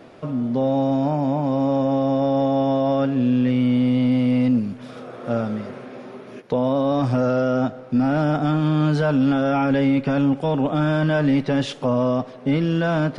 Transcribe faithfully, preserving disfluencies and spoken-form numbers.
الضالين آمين. طه ما أنزلنا عليك القرآن لتشقى إلا